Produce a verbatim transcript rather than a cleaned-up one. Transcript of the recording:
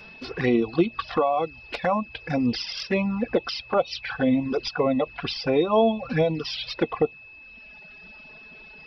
a Leapfrog Count and Sing Express train that's going up for sale, and it's just a quick